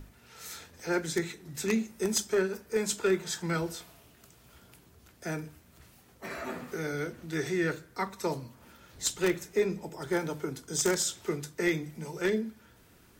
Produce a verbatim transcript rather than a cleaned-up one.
Er hebben zich drie inspe- insprekers gemeld. En uh, de heer Aktan spreekt in op agenda punt zes punt honderdéén.